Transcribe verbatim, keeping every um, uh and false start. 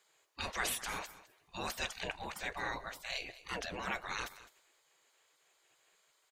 Oberstdorf, authored an autobiography and a monograph.